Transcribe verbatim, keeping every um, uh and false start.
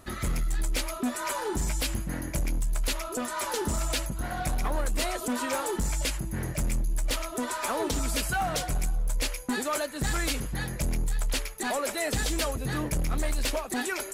I wanna dance with you though. I wanna give you some soul. We gon' let this breathe. All the dancers, you know what to do. I made this part for you.